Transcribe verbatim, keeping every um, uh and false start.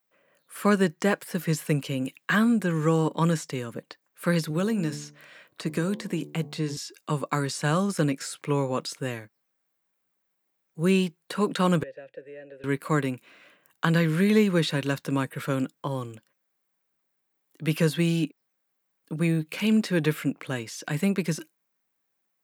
for the depth of his thinking and the raw honesty of it, for his willingness to go to the edges of ourselves and explore what's there. We talked on a bit after the end of the recording, and I really wish I'd left the microphone on, because we we came to a different place. I think because